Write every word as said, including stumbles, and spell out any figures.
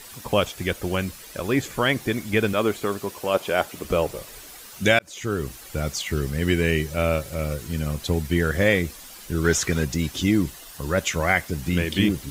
clutch to get the win. At least Frank didn't get another cervical clutch after the bell, though. That's true. That's true. Maybe they, uh, uh, you know, told Veer, hey, you're risking a D Q, a retroactive D Q. Maybe.